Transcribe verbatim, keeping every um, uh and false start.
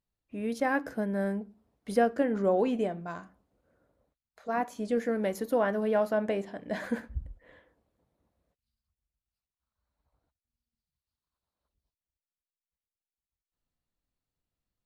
瑜伽可能比较更柔一点吧，普拉提就是每次做完都会腰酸背疼的。